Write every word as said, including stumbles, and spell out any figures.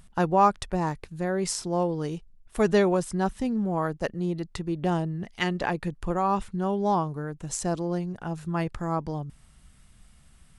I walked back very slowly, for there was nothing more that needed to be done, and I could put off no longer the settling of my problem.